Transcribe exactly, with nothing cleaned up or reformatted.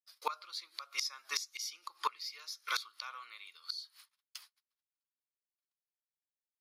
Cuatro simpatizantes y cinco policías resultaron heridos.